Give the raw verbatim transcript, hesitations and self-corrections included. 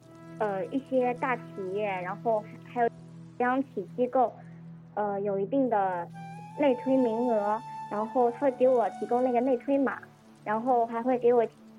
呃一些大企业，然后还有央企机构，呃有一定的内推名额，然后他会给我提供那个内推码，然后还会给我